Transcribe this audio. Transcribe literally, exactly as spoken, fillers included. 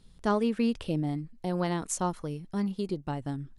Dolly Reed came in and went out softly, unheeded by them.